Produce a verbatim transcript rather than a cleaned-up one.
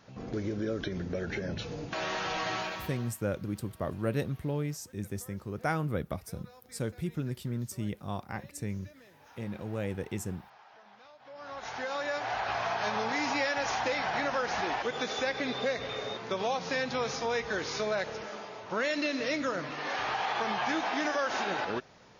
we give the other team a better chance. Things that, that we talked about Reddit employs is this thing called a downvote button. So if people in the community are acting in a way that isn't Melbourne, Australia, and Louisiana State University with the second pick, the Los Angeles Lakers select Brandon Ingram from Duke University.